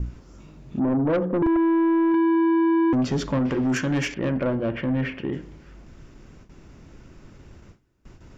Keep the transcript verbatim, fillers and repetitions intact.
Members can see contribution history and transaction history.